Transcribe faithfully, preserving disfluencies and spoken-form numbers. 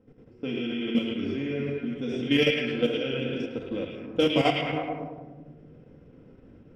الصيدلية المركزية لتسريع إجراءات الاستخلاص. تم